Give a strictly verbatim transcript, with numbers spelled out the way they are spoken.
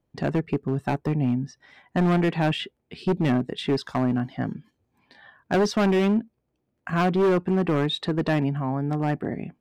to other people without their names, and wondered how she, he'd know that she was calling on him. I was wondering, how do you open the doors to the dining hall and the library?